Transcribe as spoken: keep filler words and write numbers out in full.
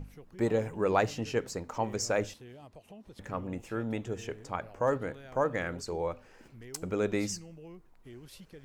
better relationships and conversation with the company through mentorship type pro programs or abilities.